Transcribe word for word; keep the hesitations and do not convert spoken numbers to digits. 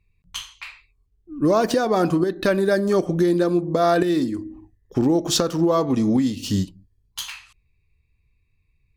Lwaki abantu bettanira nnyo okugenda mu bbaala eyo ku lwokusatu lwa buli wiiki?